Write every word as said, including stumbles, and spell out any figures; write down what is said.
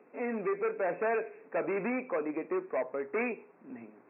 In vapour pressure कभी भी colligative property नहीं।